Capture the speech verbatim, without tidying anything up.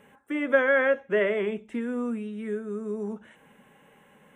Happy birthday to you.